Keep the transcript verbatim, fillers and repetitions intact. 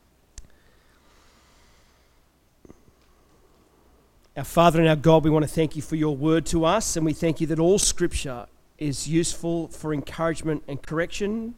Our Father and our God, we want to thank you for your word to us, and we thank you that all Scripture is useful for encouragement and correction,